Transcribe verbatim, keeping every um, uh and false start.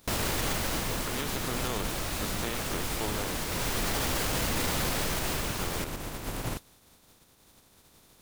Musical note sustained for four levels.